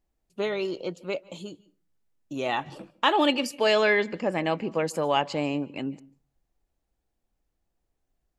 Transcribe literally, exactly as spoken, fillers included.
very, it's very, he, yeah. I don't want to give spoilers because I know people are still watching and